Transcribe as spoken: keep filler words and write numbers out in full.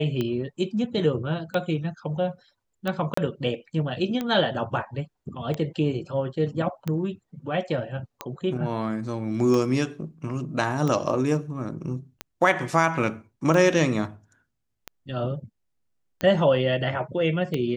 thì ít nhất cái đường á có khi nó không có nó không có được đẹp, nhưng mà ít nhất nó là đồng bằng đi, còn ở trên kia thì thôi chứ dốc núi quá trời ha, khủng khiếp Đúng ha. rồi, xong mưa miếc, nó đá lở liếc, mà quét một phát là mất hết đấy anh nhỉ. Ờ. Thế hồi à, đại học của em á thì